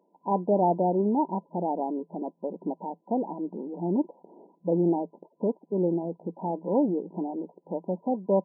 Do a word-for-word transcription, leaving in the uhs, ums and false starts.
አደራዳሪና አፈራራሚ ከነበሩት መካከል አንዱ የሆኑት በዩናይትድ ስቴትስ ኢሊኖይ ቺካጎ የኢኮኖሚክስ ፕሮፌሰር